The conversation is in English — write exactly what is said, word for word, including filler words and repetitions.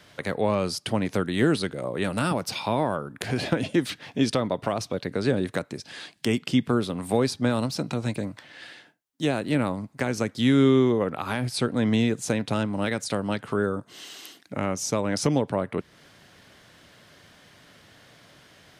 like it was twenty, thirty years ago. You know, now it's hard because he's talking about prospecting because, you know, you've got these gatekeepers and voicemail. And I'm sitting there thinking, yeah, you know, guys like you and I, certainly me at the same time when I got started my career uh, selling a similar product,